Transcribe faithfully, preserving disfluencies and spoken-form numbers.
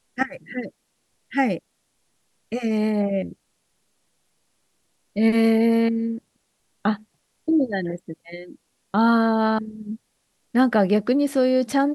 はい、はい、はい。えー、えー、あ、そうなんですね。ああ、なんか逆にそういうちゃん